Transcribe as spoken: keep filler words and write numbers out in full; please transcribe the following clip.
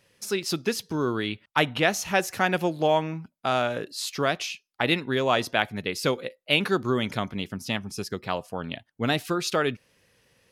So this brewery, I guess, has kind of a long uh, stretch. I didn't realize back in the day. So Anchor Brewing Company from San Francisco, California. When I first started